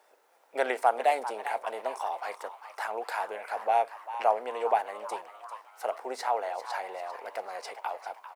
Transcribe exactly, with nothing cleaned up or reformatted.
เงินรีฟันไม่ได้จริงๆครับอันนี้ต้องขออภัยกับทางลูกค้าด้วยนะครับว่าเราไม่มีนโยบายนั้นจริงๆสำหรับผู้ที่เช่าแล้วใช้แล้วและกำลังจะเช็คเอาท์ครับ